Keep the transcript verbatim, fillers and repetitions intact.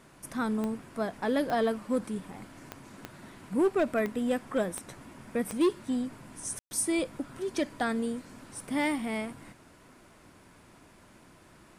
स्थानों पर अलग अलग होती है। भूप्रपट्टी या क्रस्ट पृथ्वी की सबसे ऊपरी चट्टानी सतह है